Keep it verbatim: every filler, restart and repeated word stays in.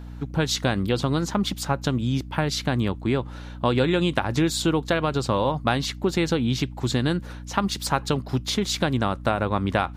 육십팔 시간, 여성은 삼십사 점 이팔 시간이었고요. 어, 연령이 낮을수록 짧아져서 만 십구 세에서 이십구 세는 삼십사 점 구칠 시간이 나왔다라고 합니다.